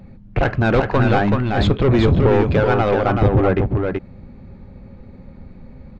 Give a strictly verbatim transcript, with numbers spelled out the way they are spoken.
Ragnarok Online es otro videojuego que ha ganado gran popularidad.